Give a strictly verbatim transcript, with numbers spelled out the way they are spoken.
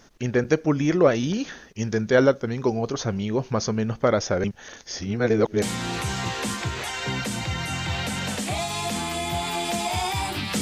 Intenté pulirlo ahí, intenté hablar también con otros amigos, más o menos para saber si me le doy.